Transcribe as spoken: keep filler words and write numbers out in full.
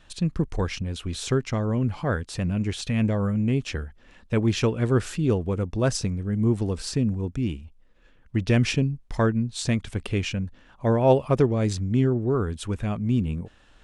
in proportion as we search our own hearts and understand our own nature, that we shall ever feel what a blessing the removal of sin will be. Redemption, pardon, sanctification are all otherwise mere words without meaning.